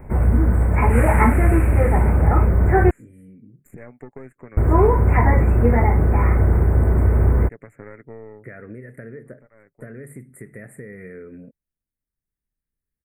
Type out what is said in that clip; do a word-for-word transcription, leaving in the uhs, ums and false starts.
자리에 앉아주시길 바라며 sea un poco desconocido. 꼭 잡아주시기 바랍니다. Que pasar algo. Claro, mira, tal vez, tal, tal vez si se te hace